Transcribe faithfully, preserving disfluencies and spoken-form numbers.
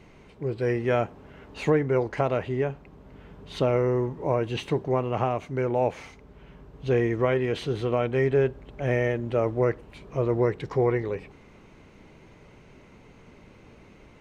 with the uh, three mil cutter here. So I just took one and a half mil off the radiuses that I needed, and uh, worked, uh, worked accordingly.